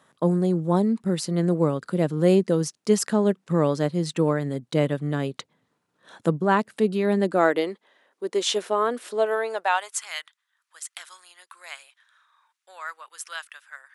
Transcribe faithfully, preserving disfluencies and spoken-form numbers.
Only one person in the world could have laid those discolored pearls at his door in the dead of night. The black figure in the garden, with the chiffon fluttering about its head, was Evelina Gray, or what was left of her.